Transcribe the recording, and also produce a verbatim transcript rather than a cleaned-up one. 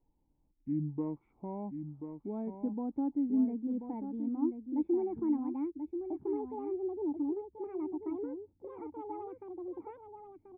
این بخش ها و ارتباطات زندگی فردی ما به شمول خانواده، اجتماعی که در آن زندگی میکنیم، محلات کار ما، در آسترالیا و یا خارج از این کشور